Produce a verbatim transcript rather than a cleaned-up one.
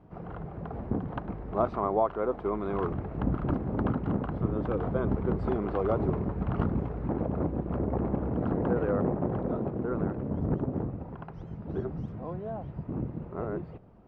Last time I walked right up to them and they were on the other side of the fence. I couldn't see them until I got to them. There they are. They're in there. See them? Oh yeah. Alright.